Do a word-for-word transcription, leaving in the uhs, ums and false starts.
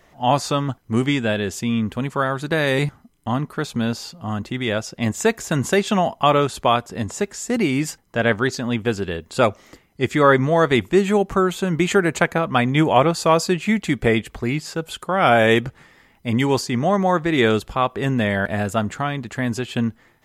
awesome movie that is seen twenty-four hours a day on Christmas on T B S, and six sensational auto spots in six cities that I've recently visited. So if you are more of a visual person, be sure to check out my new Auto Sausage YouTube page. Please subscribe, and you will see more and more videos pop in there as I'm trying to transition